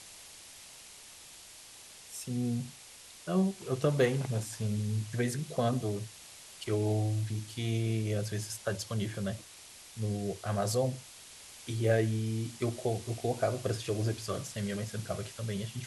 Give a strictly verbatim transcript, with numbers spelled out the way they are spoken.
Sim. Não, eu também, assim, de vez em quando que eu vi que às vezes está disponível, né, no Amazon, e aí eu, co- eu colocava para assistir alguns episódios, né, minha mãe sempre ficava aqui também, e a gente